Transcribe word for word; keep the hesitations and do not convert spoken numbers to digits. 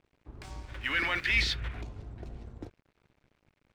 You in one piece?